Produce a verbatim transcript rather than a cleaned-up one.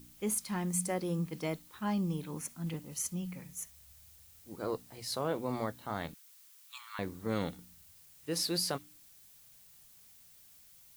this time studying the dead pine needles under their sneakers. Well, I saw it one more time. In my room. This was some...